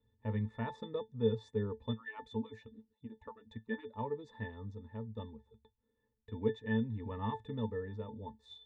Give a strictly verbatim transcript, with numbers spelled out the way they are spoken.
Having fastened up this their plenary absolution, he determined to get it out of his hands and have done with it, to which end he went off to Milbury's at once.